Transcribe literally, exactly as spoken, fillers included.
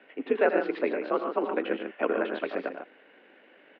In two thousand sixteen, at the Science and Autonomous Convention held at the National Space Centre,